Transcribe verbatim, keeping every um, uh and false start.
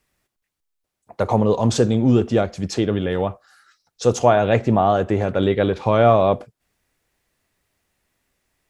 der kommer noget omsætning ud af de aktiviteter, vi laver, så tror jeg rigtig meget, at det her, der ligger lidt højere op,